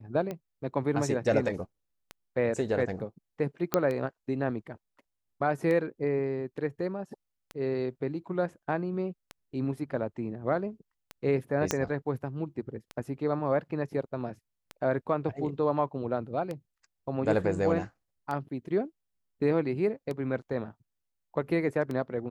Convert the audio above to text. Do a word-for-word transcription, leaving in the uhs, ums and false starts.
Dale, me confirma si Así, las ya la tienes. tengo. Sí, ya la tengo. Perfecto. Te explico la dina- dinámica. Va a ser eh, tres temas, eh, películas, anime y música latina, ¿vale? Este, van a tener Listo. respuestas múltiples, así que vamos a ver quién acierta más. A ver cuántos Ay, puntos vamos acumulando, ¿vale? Como yo dale fui pues un de buen una. anfitrión, te dejo elegir el primer tema. ¿Cuál quiere que sea la primera pregunta?